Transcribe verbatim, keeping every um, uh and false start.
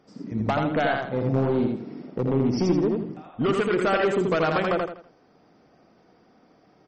En banca es muy, es muy visible. Los empresarios en Panamá